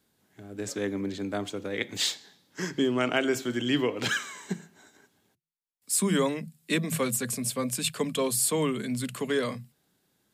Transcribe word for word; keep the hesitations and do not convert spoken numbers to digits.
Ja, deswegen bin ich in Darmstadt eigentlich. Wir machen alles für die Liebe, oder? Soo-Young, ebenfalls sechsundzwanzig, kommt aus Seoul in Südkorea.